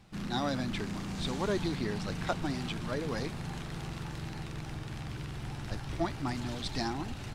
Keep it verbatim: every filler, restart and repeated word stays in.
Now I've entered one. So what I do here is I cut my engine right away. I point my nose down